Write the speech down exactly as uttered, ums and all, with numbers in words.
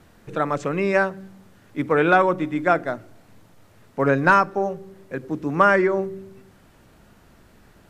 nuestra Amazonía y por el lago Titicaca, por el Napo, el Putumayo,